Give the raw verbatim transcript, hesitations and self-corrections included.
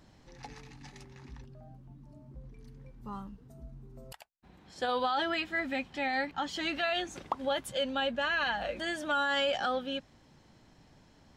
Bomb. So while I wait for Victor, I'll show you guys what's in my bag. This is my L V